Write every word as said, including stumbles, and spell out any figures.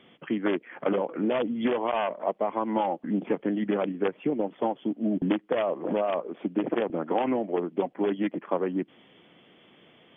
privée. Alors là, il y aura apparemment une certaine libéralisation dans le sens où, où l'État va se défaire d'un grand nombre d'employés qui travaillaient